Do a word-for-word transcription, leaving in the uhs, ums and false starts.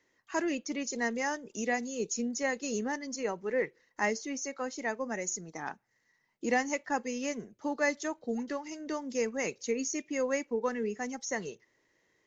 하루 이틀이 지나면 이란이 진지하게 임하는지 여부를 알 수 있을 것이라고 말했습니다. 이란 핵합의인 포괄적 공동행동계획 제이씨피오에이 복원을 위한 협상이